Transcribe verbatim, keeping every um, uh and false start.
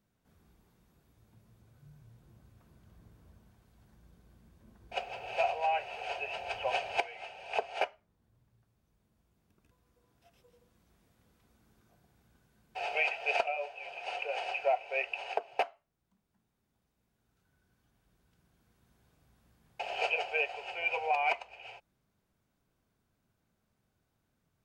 Vehicle through the lights.